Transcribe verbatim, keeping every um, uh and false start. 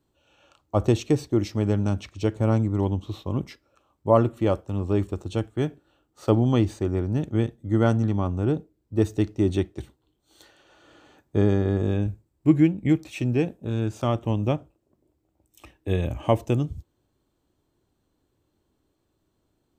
Ateşkes görüşmelerinden çıkacak herhangi bir olumsuz sonuç, varlık fiyatlarını zayıflatacak ve savunma hisselerini ve güvenli limanları destekleyecektir. Ee, bugün yurt içinde e, saat onda e, haftanın